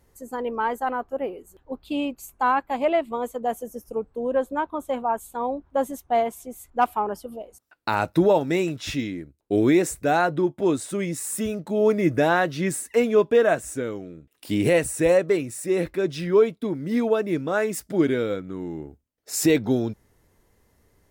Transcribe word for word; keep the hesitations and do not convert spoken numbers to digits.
esses animais à natureza, o que destaca a relevância dessas estruturas na conservação das espécies da fauna silvestre. Atualmente, o estado possui cinco unidades em operação, que recebem cerca de oito mil animais por ano. Segundo